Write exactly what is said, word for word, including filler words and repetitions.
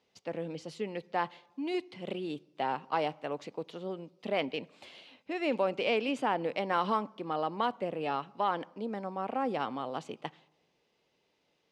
ryhmissä synnyttää nyt riittää ajatteluksi kutsutun trendin. Hyvinvointi ei lisäänny enää hankkimalla materiaa, vaan nimenomaan rajaamalla sitä.